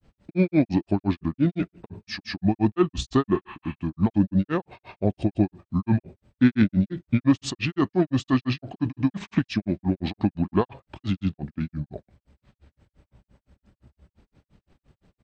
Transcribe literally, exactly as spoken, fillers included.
onze horloges de ligne sur, sur modèle de celle de l'ordonnière entre Le Mans et Ligné. Il ne s'agit encore de, de réflexion selon Jean-Claude Boulard, président du Pays du Mans.